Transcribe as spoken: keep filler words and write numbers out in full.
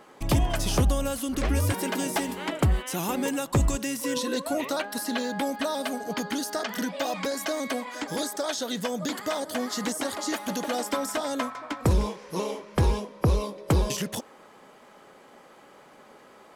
C'est chaud dans la zone, double sept, c'est le Brésil. Ça ramène la coco des îles. J'ai les contacts, aussi les bons plafonds. On peut plus stable, grille pas, baisse d'un ton. Resta, j'arrive en big patron. J'ai des certifs, plus de place dans le salon. Oh, oh, oh, oh, oh. Je lui prends.